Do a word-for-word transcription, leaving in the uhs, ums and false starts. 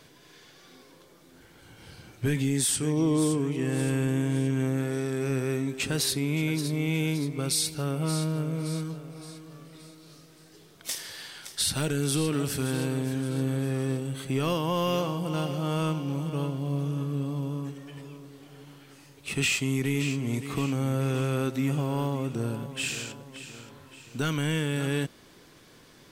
بگی سوی کسی بستم سر زلف خیالم را که شیرین می کند یادش دم